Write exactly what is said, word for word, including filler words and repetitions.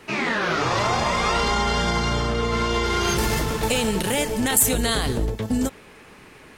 En Red Nacional. No